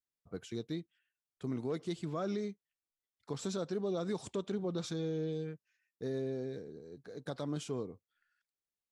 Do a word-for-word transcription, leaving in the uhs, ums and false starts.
απ' έξω, γιατί το Milwaukee έχει βάλει είκοσι τέσσερα τρίποντα, δηλαδή οκτώ τρίποντα σε, ε, κατά μέσο όρο.